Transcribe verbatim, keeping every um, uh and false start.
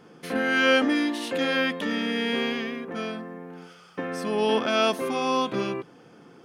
für mich gegeben, so erfordert